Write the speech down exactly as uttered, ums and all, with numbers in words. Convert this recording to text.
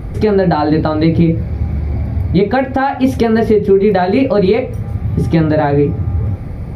इसके अंदर डाल देता हूँ। देखिए ये कट था, इसके अंदर से चूड़ी डाली और ये इसके अंदर आ गई।